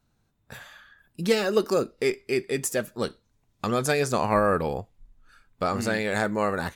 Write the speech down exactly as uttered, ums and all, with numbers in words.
Yeah, look, look, it, it it's definitely, look, I'm not saying it's not horror at all, but I'm mm. saying it had more of an